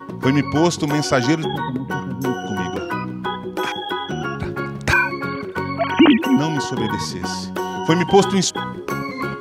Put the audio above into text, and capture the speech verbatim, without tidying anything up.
Foi-me posto o mensageiro comigo. Não me desobedecesse. Foi-me posto um